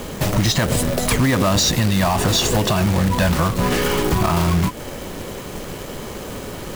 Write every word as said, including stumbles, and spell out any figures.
We just have three of us in the office full-time. We're in Denver. Um,